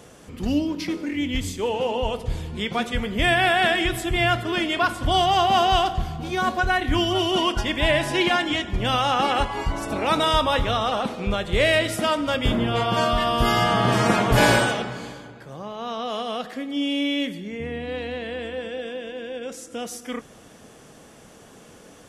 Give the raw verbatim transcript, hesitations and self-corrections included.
Тучи принесет, и потемнеет светлый небосвод. Я подарю тебе сиянье дня, страна моя, надейся на меня. Как невеста скрыта.